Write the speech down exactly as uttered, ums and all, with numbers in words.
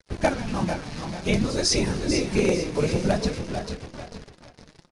cargan, no cargan, no cargan. Eh, nos decían de que, por ejemplo, H P,